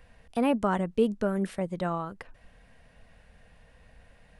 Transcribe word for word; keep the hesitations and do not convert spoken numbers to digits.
And I bought a big bone for the dog.